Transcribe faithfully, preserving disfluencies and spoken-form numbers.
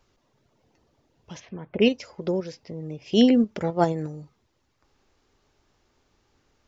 посмотреть художественный фильм про войну